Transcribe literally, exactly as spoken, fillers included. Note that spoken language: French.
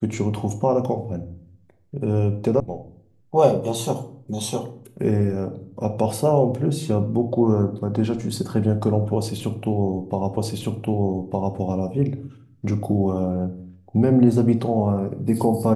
que tu retrouves pas à la campagne. Euh, t'es d'accord? Ouais, bien sûr, bien sûr. Et euh, à part ça, en plus, il y a beaucoup. Euh, bah, déjà, tu sais très bien que l'emploi, c'est surtout par rapport, c'est surtout par rapport à la ville. Du coup, euh, même les habitants euh, des campagnes